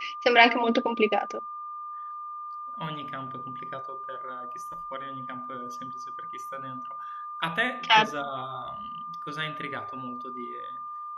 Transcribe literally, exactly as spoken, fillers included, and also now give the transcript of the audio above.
Sembra anche molto complicato. Ogni campo è complicato per chi sta fuori, ogni campo è semplice per chi sta dentro. A te Certo. cosa, cosa ha intrigato molto di,